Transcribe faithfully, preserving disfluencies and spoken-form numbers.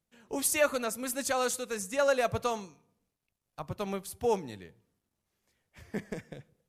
У всех у нас мы сначала что-то сделали, а потом, а потом мы вспомнили.